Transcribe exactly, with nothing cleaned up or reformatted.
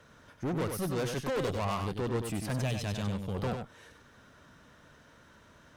如果资格是够的话，就多多去参加一下这样的活动。